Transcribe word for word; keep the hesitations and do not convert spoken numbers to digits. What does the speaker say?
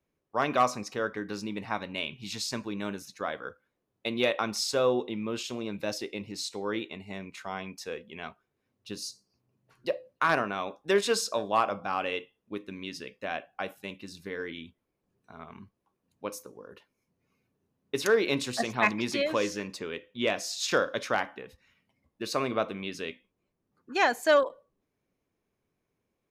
Ryan Gosling's character doesn't even have a name. He's just simply known as the driver. And yet I'm so emotionally invested in his story and him trying to, you know, just, I don't know. There's just a lot about it with the music that I think is very, um, what's the word? It's very interesting attractive? How the music plays into it. Yes, sure. Attractive. There's something about the music. Yeah. So